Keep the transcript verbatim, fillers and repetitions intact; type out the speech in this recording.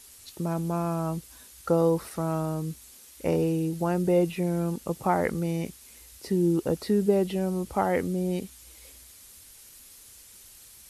my mom go from a one bedroom apartment to a two bedroom apartment.